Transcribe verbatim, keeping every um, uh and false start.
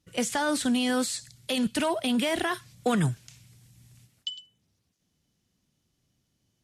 ¿Estados Unidos entró en guerra o no?